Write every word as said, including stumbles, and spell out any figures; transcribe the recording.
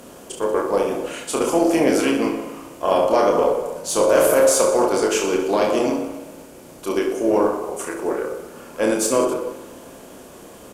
proper plugin. So the whole thing is written uh, pluggable. So F X support is actually a plugin to the core of Recorder, and it's not